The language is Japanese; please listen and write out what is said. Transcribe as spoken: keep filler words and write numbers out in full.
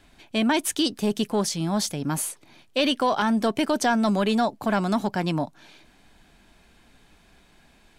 え毎月定期更新をしています。エリコ&ペコちゃんの森のコラムの他にも、